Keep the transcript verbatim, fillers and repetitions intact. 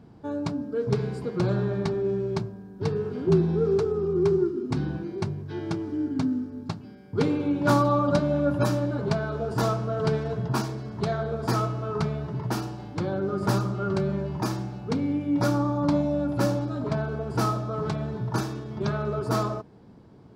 Baby, it's the play. We all live in a yellow submarine, yellow submarine, yellow submarine. We all live in a yellow submarine, yellow submarine.